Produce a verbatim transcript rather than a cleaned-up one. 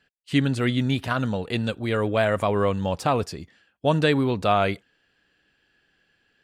Humans are a unique animal in that we are aware of our own mortality. One day we will die.